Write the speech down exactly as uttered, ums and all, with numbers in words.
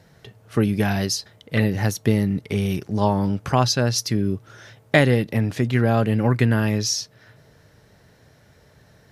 for you guys, and it has been a long process to edit and figure out and organize.